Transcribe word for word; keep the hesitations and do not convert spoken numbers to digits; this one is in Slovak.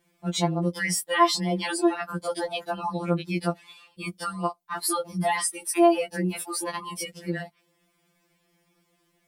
očiam, lebo to je strašné, nerozumiem, ako toto niekto mohol robiť, je to, je to absolútne drastické, je to nevkusné a necitlivé.